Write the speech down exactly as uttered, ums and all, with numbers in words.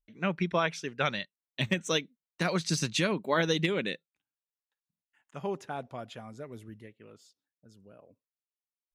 no, people actually have done it. And it's like, that was just a joke. Why are they doing it? The whole Tide Pod challenge, that was ridiculous as well.